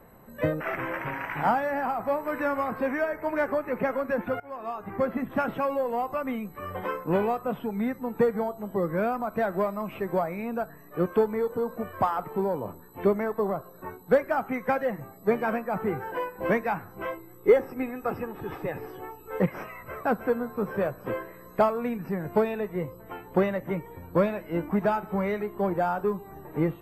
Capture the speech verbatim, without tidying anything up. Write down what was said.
Ah, é, vamos, irmão. Você viu aí como que aconteceu, o que aconteceu com o Loló? Depois você precisa achar o Loló pra mim. O Loló tá sumido, não teve ontem no programa, até agora não chegou ainda. Eu tô meio preocupado com o Loló. Tô meio preocupado. Vem cá, filho, cadê? Vem cá, vem cá, filho. Vem cá. Esse menino tá sendo um sucesso. Esse tá sendo um sucesso. Tá lindo, senhor. Põe ele aqui. Põe ele aqui. Põe ele... Cuidado com ele, cuidado. Isso.